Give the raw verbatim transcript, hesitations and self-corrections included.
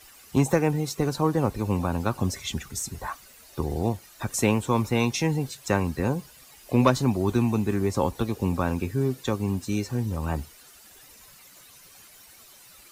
인스타그램 해시태그 서울대는 어떻게 공부하는가 검색해주시면 좋겠습니다. 또 학생, 수험생, 취준생, 직장인 등 공부하시는 모든 분들을 위해서 어떻게 공부하는 게 효율적인지 설명한